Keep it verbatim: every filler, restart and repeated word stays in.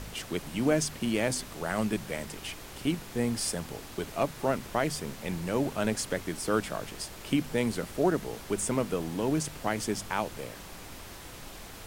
With U S P S Ground Advantage, keep things simple with upfront pricing and no unexpected surcharges. Keep things affordable with some of the lowest prices out there.